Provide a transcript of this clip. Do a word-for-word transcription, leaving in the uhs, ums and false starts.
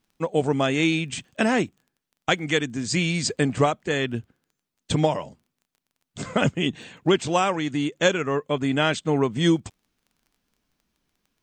over my age. And, hey, I can get a disease and drop dead tomorrow. I mean, Rich Lowry, the editor of the National Review,